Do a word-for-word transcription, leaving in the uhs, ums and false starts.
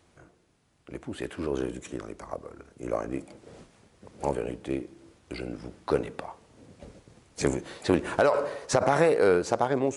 L'épouse, il y a toujours Jésus-Christ dans les paraboles. Il leur a dit, en vérité, je ne vous connais pas. Alors, ça paraît, euh, ça paraît monstrueux.